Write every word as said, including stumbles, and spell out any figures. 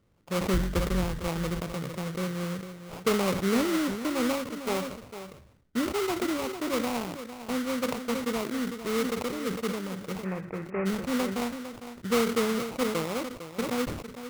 こう政治的なこうアメリカとの関係にしても、何にしてもなんかこう、日本だけでやってれば安全で心地がいいっていうところにとどまってしまっていて、なかなか条件こそ世界